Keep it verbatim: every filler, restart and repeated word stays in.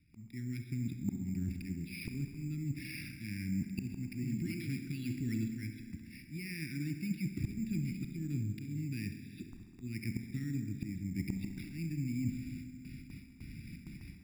There were some wonders they would shorten them, and ultimately... The Brunt was calling for in the script. Yeah, and I think you couldn't have sort of done this, like, at the start of the season, because you kind of need